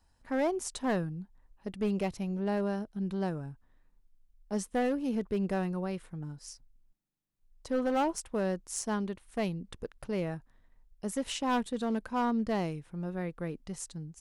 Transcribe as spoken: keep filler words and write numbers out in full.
Karen*s tone had been getting lower and lower, as though he had been going away from us, till the last words sounded faint but clear, as if shouted on a calm day from a very great distance.